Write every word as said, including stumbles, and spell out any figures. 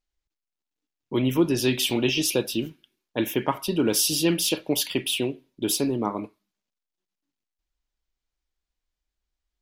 Au niveau des élections législatives, elle fait partie de la sixième circonscription de Seine-et-Marne.